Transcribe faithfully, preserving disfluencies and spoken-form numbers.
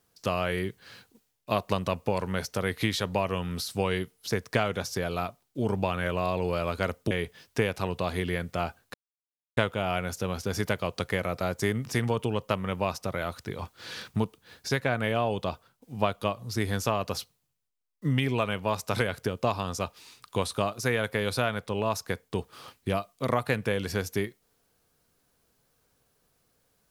tai Atlantan pormestari Keisha Bottoms voi sitten käydä siellä urbaaneilla alueilla, käydä ei, teidät halutaan hiljentää, käykää äänestämästä ja sitä kautta kerätä. Et siinä, siinä voi tulla tämmöinen vastareaktio, mutta sekään ei auta, vaikka siihen saataisiin millainen vastareaktio tahansa, koska sen jälkeen jos äänet on laskettu ja rakenteellisesti